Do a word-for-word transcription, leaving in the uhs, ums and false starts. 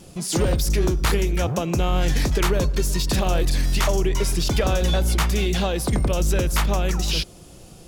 Rap-Skill bringen, aber nein, der Rap ist nicht tight, die Audio ist nicht geil, R zwei D heißt übersetzt peinlich.